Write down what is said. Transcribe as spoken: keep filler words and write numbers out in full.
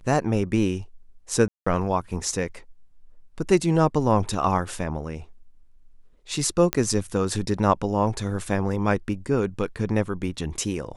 "That may be," said the brown walking stick, "but they do not belong to our family." She spoke as if those who did not belong to her family might be good but could never be genteel.